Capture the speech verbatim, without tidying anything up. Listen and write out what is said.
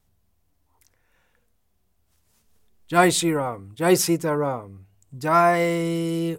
Jai Shri Ram, Jai Sita Ram, Jai